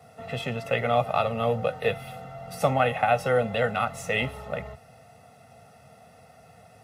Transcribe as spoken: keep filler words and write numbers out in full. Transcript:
because she's just taken off, I don't know. But if somebody has her and they're not safe, like